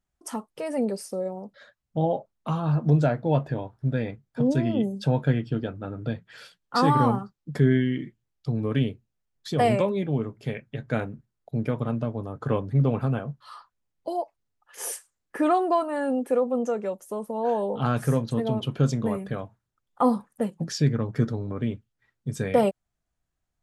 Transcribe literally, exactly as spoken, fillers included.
작게 생겼어요. 어, 아, 뭔지 알 것 같아요. 근데 갑자기 음, 정확하게 기억이 안 나는데 혹시 그럼 아, 그 동물이 혹시 네. 엉덩이로 이렇게 약간 공격을 한다거나 그런 행동을 하나요? 어, 그런 거는 들어본 적이 없어서 아, 그럼 저 좀 제가, 좁혀진 것 네. 같아요. 어, 네. 혹시 그럼 그 동물이 이제 네.